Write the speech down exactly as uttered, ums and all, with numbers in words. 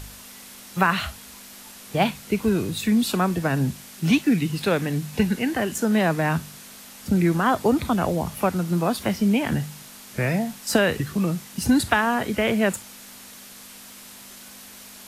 var, ja, det kunne jo synes, som om det var en ligegyldig historie, men den endte altid med at være, som vi jo meget undrende over, for den, den var også fascinerende. Ja, ja. Så det kunne noget. Jeg synes bare i dag her,